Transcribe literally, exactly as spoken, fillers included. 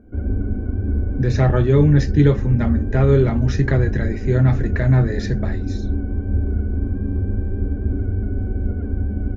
Desarrolló un estilo fundamentado en la música de tradición africana de ese país.